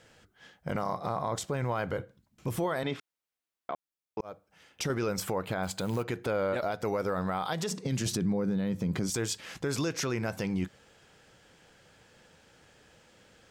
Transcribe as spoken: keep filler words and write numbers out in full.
And I'll, I'll explain why. But before any up turbulence forecast and look at the yep. at the weather on route, I'm just interested more than anything because there's there's literally nothing you